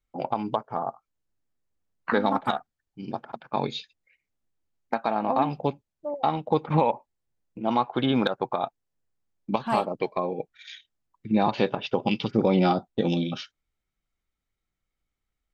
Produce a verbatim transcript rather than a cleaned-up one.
あんバター、これがまた、あんバターとか美味しい。だからあの、あんこ、あんこと生クリームだとか、バターだとかを組み合わせた人、ほんとすごいなって思います。